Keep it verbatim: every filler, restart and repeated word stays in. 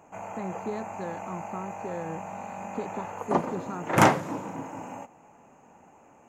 t'inquiètes euh, en tant que, que, qu'artiste, que chanteur.